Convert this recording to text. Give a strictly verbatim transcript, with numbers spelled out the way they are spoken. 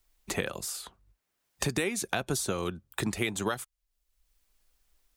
Tales. Today's episode contains references